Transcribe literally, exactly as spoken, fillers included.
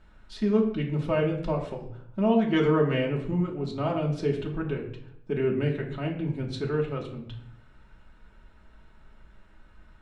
He looked dignified and thoughtful, and altogether a man of whom it was not unsafe to predict that he would make a kind and considerate husband.